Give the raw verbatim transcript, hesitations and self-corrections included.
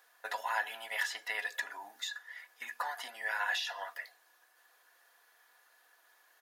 Le droit à l'université de Toulouse, il continua à chanter.